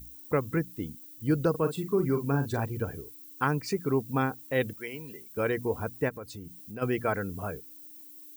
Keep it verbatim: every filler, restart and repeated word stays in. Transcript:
प्रवृत्ति युद्धपछिको युगमा जारी रह्यो। आंशिक रूपमा एड गेइनले गरेको हत्यापछि नवीकरण भयो।